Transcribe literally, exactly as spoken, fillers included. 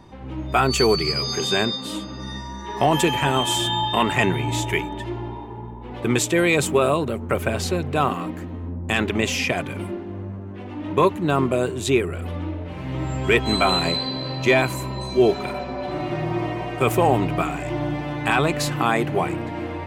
Bounce Audio presents Haunted House on Henry Street. The Mysterious World of Professor Dark and Miss Shadow. Book number zero. Written by Jeff Walker. Performed by Alex Hyde White.